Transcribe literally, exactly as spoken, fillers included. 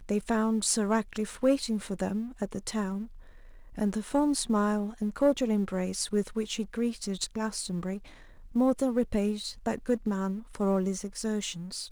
They found Sir Ratcliffe waiting for them at the town, and the fond smile and cordial embrace with which he greeted Glastonbury more than repaid that good man for all his exertions.